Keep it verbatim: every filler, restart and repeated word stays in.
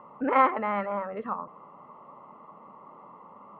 แน่แน่แน่ไม่ได้ท้อง